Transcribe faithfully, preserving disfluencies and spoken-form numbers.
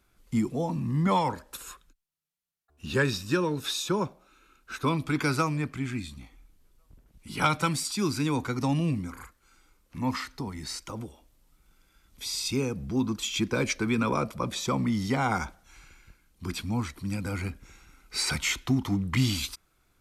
и он мертв. Я сделал все, что он приказал мне при жизни. Я отомстил за него, когда он умер. Но что из того? Все будут считать, что виноват во всем я. Быть может, меня даже сочтут убить.